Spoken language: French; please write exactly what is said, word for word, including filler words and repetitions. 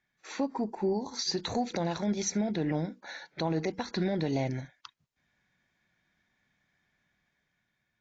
Faucoucourt se trouve dans l'arrondissement de Laon, dans le département de l'Aisne.